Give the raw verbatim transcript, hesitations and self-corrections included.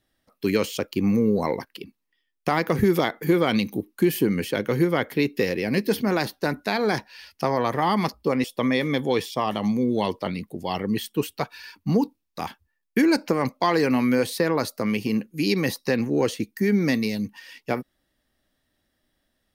jossakin muuallakin? Tämä on aika hyvä, hyvä niin kuin kysymys ja aika hyvä kriteeri. Ja nyt jos me lähestytään tällä tavalla Raamattua, niin me emme voi saada muualta niin kuin varmistusta, mutta yllättävän paljon on myös sellaista, mihin viimeisten vuosikymmenien ja